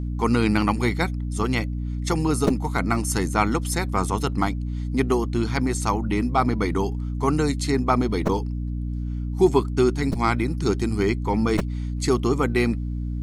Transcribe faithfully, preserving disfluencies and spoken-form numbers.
có nơi nắng nóng gay gắt, gió nhẹ. Trong mưa dông có khả năng xảy ra lốc sét và gió giật mạnh, nhiệt độ từ hai mươi sáu đến ba mươi bảy độ, có nơi trên ba mươi bảy độ. Khu vực từ Thanh Hóa đến Thừa Thiên Huế có mây, chiều tối và đêm